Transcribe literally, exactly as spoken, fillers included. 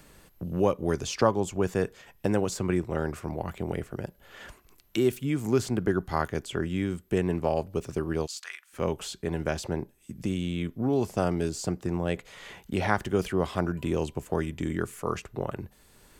what were the struggles with it, and then what somebody learned from walking away from it. If you've listened to BiggerPockets or you've been involved with other real estate folks in investment, the rule of thumb is something like you have to go through one hundred deals before you do your first one.